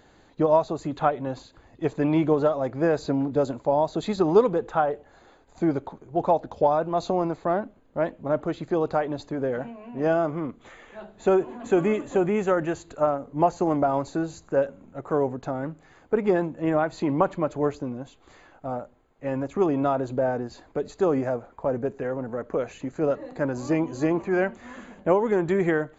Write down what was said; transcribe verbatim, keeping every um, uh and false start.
You'll also see tightness if the knee goes out like this and doesn't fall. So she's a little bit tight through the, we'll call it the quad muscle in the front, right? When I push, you feel the tightness through there. Mm-hmm. Yeah. Mm-hmm. Yeah. So, so, the, so these are just uh, muscle imbalances that occur over time. But again, you know, I've seen much, much worse than this. Uh, and it's really not as bad as, but still you have quite a bit there whenever I push. You feel that kind of zing, zing through there? Now what we're going to do here